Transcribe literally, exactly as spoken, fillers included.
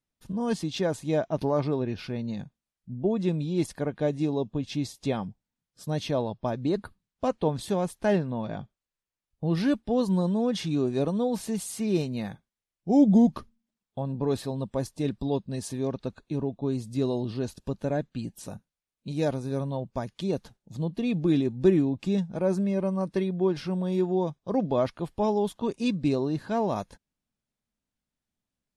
Но сейчас я отложил решение. Будем есть крокодила по частям. Сначала побег, потом все остальное. Уже поздно ночью вернулся Сеня. «Угук!» Он бросил на постель плотный сверток и рукой сделал жест поторопиться. Я развернул пакет. Внутри были брюки размера на три больше моего, рубашка в полоску и белый халат.